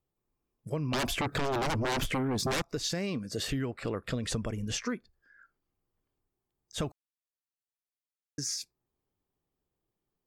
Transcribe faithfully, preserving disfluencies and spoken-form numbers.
One mobster killing another mobster is not the same as a serial killer killing somebody in the street. So,